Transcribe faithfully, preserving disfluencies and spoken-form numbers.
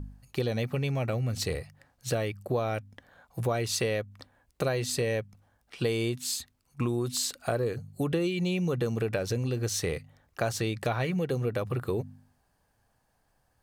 गेलेनायफोरनि मादाव मोनसे जाय क्वाड, बाइसेप, ट्राइसेप, लेट्स, ग्लुट्स आरो उदैनि मोदोम रोदाजों लोगोसे गासै गाहाय मोदोम रोदाफोरखौ